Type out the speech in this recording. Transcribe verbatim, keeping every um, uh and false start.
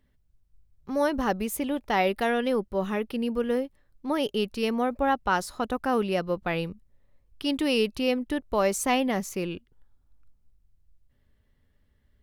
মই ভাবিছিলো তাইৰ কাৰণে উপহাৰ কিনিবলৈ মই এটিএমৰ পৰা পাঁচ শ টকা উলিয়াব পাৰিম কিন্তু এটিএমটোত পইচাই নাছিল।